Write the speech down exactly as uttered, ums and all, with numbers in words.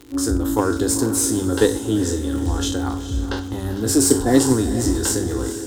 In the far distance seem a bit hazy and washed out, and this is surprisingly easy to simulate.